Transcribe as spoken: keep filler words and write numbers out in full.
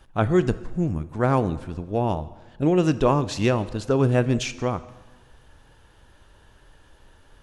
I heard the puma growling through the wall, and one of the dogs yelped as though it had been struck.